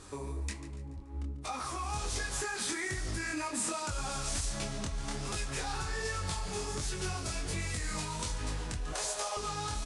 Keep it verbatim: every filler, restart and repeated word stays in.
А хочеться жити нам зараз, плекаємо мужньо надію.